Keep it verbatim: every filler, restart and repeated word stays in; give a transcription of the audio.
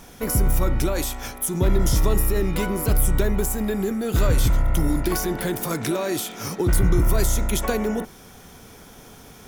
Im Vergleich zu meinem Schwanz, der im Gegensatz zu deinem bis in den Himmel reicht. Du und ich sind kein Vergleich und zum Beweis schick ich deine Mutter